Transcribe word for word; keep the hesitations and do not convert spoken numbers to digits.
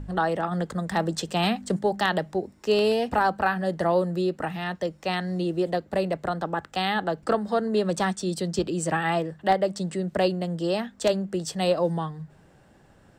đòi rong được nông khai vị trí cá chấm po cá để phụ kê prao prao nơi drone vi praha từ can đi việt đặc prey để pron tập bát cá đòi krom hôn miền mà cha chi chôn chết Israel đã được chinh chun prey nâng ghé tranh bị này ô mong